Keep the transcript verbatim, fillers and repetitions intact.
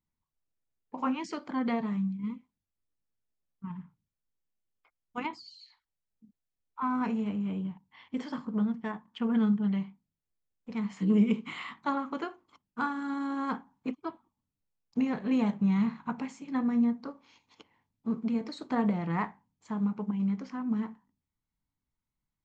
Pokoknya sutradaranya nah, pokoknya s ah, iya iya iya. Itu takut banget, Kak. Coba nonton deh. Ini asli. Kalau aku tuh, eee, itu li lihatnya, apa sih namanya tuh, mmm, dia tuh sutradara sama pemainnya tuh sama.